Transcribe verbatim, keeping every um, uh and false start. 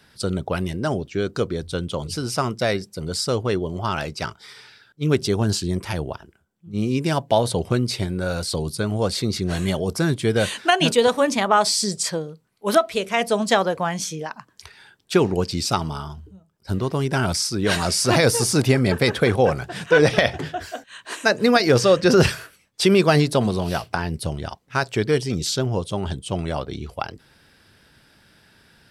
真的观念，但我觉得个别尊重。事实上在整个社会文化来讲，因为结婚时间太晚了，你一定要保守婚前的守贞或性行为面，我真的觉得那你觉得婚前要不要试车？我说撇开宗教的关系啦，就逻辑上嘛，很多东西当然有试用啊，还有十四天免费退货呢对不对？那另外有时候就是亲密关系重不重要？当然重要，它绝对是你生活中很重要的一环。